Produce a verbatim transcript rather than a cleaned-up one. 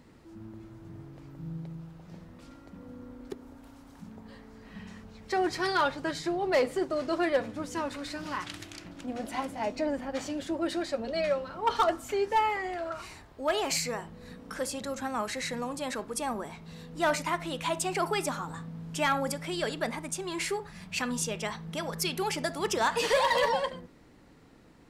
周川老师的书，我每次读都会忍不住笑出声来。你们猜猜这次他的新书会说什么内容啊？我好期待啊！我也是，可惜周川老师神龙见首不见尾，要是他可以开签售会就好了，这样我就可以有一本他的签名书，上面写着给我最忠实的读者。